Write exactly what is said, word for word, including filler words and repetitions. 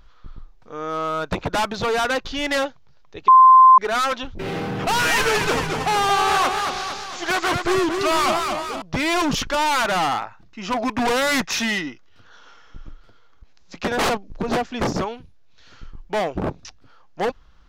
Uh, tem que dar uma bisoiada aqui, né? Tem que ground. Ai, meu Deus! Ah! Filha da puta! Meu Deus, cara! Que jogo doente! Fiquei nessa coisa de aflição. Bom, vamos...